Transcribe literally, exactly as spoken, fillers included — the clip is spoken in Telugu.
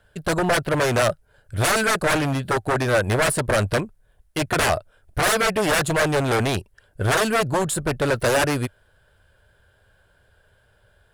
తగుమాత్రమైన రైల్వే కాలనీతో కూడిన నివాస ప్రాంతం. ఇక్కడ ప్రైవేటు యాజమాన్యంలోని రైల్వే గూడ్స్ పెట్టెల తయారీ